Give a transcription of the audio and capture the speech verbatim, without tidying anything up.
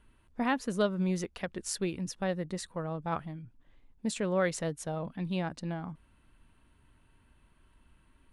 Perhaps his love of music kept it sweet in spite of the discord all about him. Mister Lorry said so, and he ought to know.